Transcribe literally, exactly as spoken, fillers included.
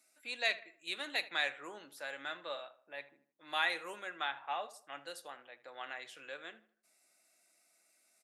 Feel like even like my rooms, I remember like my room in my house, not this one, like the one I used to live in.